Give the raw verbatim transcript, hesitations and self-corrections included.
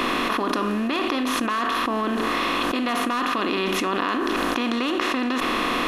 Foto mit dem Smartphone in der Smartphone-Edition an. Den Link findest